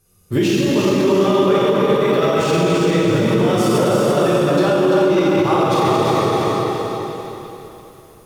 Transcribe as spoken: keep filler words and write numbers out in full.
વિષ્ણુ મંદિરોમાં વૈકુંઠ એકાદશી એ ધર્મના સરસ અને મજાનો એક ભાગ છે.